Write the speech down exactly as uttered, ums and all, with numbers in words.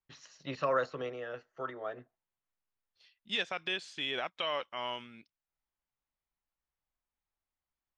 You saw WrestleMania forty-one? Yes, I did see it. I thought um